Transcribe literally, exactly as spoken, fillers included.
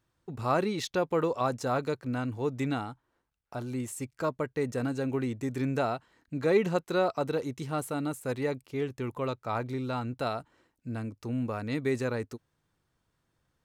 ಭಾರಿ ಇಷ್ಟಪಡೋ ಆ ಜಾಗಕ್ ನಾನ್ ಹೋದ್ ದಿನ ಅಲ್ಲಿ ಸಿಕ್ಕಾಪಟ್ಟೆ ಜನಜಂಗುಳಿ ಇದ್ದಿದ್ರಿಂದ ಗೈಡ್ ಹತ್ರ ಅದ್ರ ಇತಿಹಾಸನ ಸರ್ಯಾಗ್ ಕೇಳ್ ತಿಳ್ಕೊಳಕ್ಕಾಗ್ಲಿಲ್ಲ ಅಂತ ನಂಗ್ ತುಂಬಾನೇ ಬೇಜಾರಾಯ್ತು.